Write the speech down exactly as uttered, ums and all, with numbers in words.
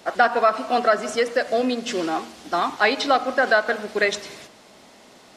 Dacă va fi contrazis, este o minciună. Da? Aici, la Curtea de Apel București,